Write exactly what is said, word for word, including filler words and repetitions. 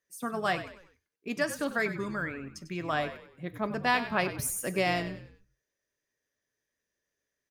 Sort of like it does feel very boomery to be like, "Here come the bagpipes again."